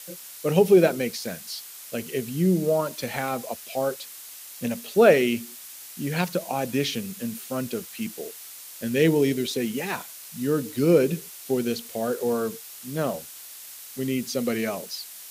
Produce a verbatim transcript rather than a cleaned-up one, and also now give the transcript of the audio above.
But hopefully that makes sense. Like if you want to have a part in a play, you have to audition in front of people. And they will either say, yeah, you're good for this part, or no, we need somebody else.